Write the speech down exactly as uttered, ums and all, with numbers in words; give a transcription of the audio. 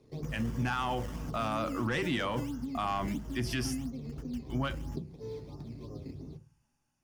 and now uh, radio. Um, it's just what.